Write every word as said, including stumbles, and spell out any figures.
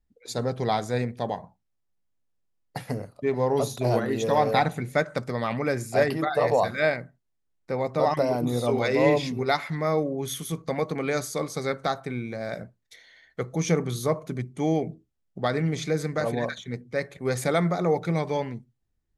المناسبات والعزايم طبعا. بيبقى رز حتى وعيش يعني طبعا، انت عارف الفتة بتبقى معمولة ازاي اكيد بقى، يا طبعا. سلام. تبقى طبعا حتى يعني رز وعيش رمضان. ولحمة وصوص الطماطم اللي هي الصلصة زي بتاعت ال- الكشري بالظبط بالثوم. وبعدين مش لازم بقى في العيد رم... عشان التاكل، ويا سلام بقى لو واكلها ضاني.